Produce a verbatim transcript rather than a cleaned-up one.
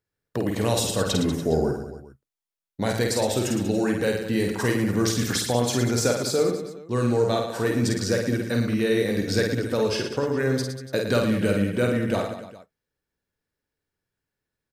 but we can also start to move forward. My thanks also to Lori Bedke and Creighton University for sponsoring this episode. Learn more about Creighton's Executive M B A and Executive Fellowship programs at w w w dot